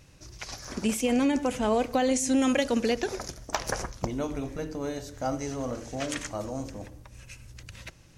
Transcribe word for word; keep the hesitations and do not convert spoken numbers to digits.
Diciéndome, por favor, ¿cuál es su nombre completo? Mi nombre completo es Cándido Alarcón Alonso.